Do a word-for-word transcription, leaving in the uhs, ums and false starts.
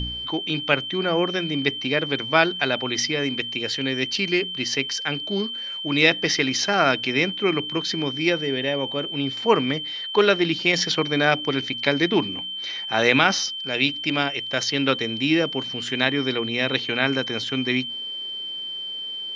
impartió una orden de investigar verbal a la Policía de Investigaciones de Chile, Prisex Ancud, unidad especializada que dentro de los próximos días deberá evacuar un informe con las diligencias ordenadas por el fiscal de turno. Además, la víctima está siendo atendida por funcionarios de la Unidad Regional de Atención de Víctimas